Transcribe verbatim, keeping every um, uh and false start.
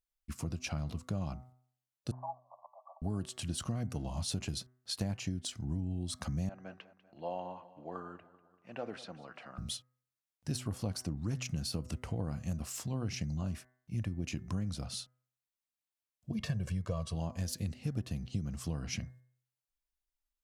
for the child of God. The words to describe the law, such as statutes, rules, commandment, law, word, and other similar terms. This reflects the richness of the Torah and the flourishing life into which it brings us. We tend to view God's law as inhibiting human flourishing.